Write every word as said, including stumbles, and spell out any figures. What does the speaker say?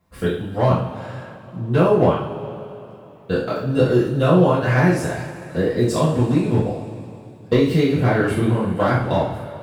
Fit run. No one, uh, uh, n uh, no one has that. I it's unbelievable. AK Compatibles, we're gonna wrap up.